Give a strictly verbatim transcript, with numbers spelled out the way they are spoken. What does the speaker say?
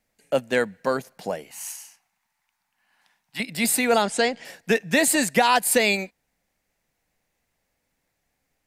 of their birthplace. Do you, do you see what I'm saying? This is God saying,